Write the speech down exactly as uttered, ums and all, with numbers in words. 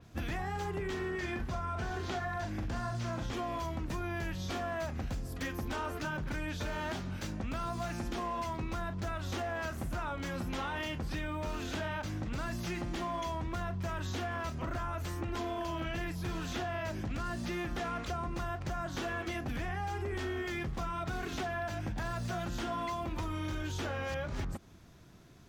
Двери поближе, это шум выше, спецназ на крыше, на восьмом этаже, сами знаете уже, на седьмом этаже проснулись уже, на девятом этаже медведи по бирже, это шум выше.